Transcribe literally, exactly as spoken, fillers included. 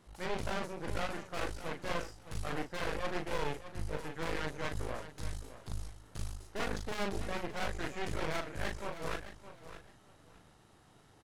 Many thousands of garbage carts like this are repaired every day with the Drayton Reservoir. Garbage can manufacturers usually have an excellent work